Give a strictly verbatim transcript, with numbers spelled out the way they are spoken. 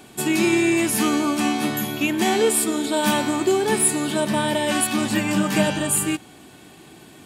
Preciso que nele surja a gordura suja para explodir o que é preciso.